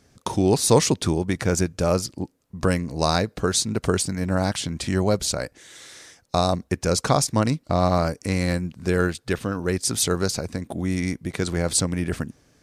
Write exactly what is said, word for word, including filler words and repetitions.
cool social tool because it does bring live person-to-person interaction to your website. Um, it does cost money, uh, and there's different rates of service. I think we, because we have so many different